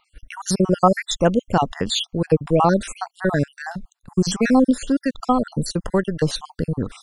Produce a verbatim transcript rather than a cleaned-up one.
It was a large double cottage with a broad front veranda, whose round fluted columns supported the sloping roof.